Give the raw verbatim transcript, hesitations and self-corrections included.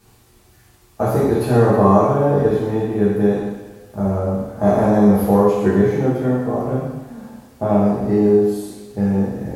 I think the Theravada is maybe a bit, uh, and in the forest tradition of Theravada, uh, is uh,